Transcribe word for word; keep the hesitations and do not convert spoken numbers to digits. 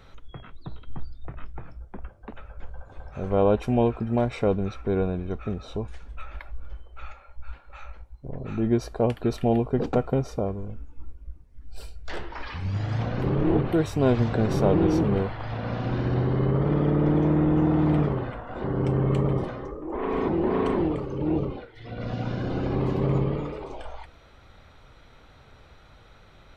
Aí vai lá, tinha um maluco de machado me esperando ali, já pensou? Ó, liga esse carro porque esse maluco aqui tá cansado, velho. O personagem cansado esse meu.